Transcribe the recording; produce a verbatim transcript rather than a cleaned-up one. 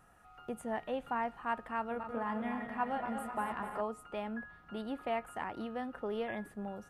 It's an A five hardcover planner, cover inspired on gold stamp. The effects are even, clear and smooth.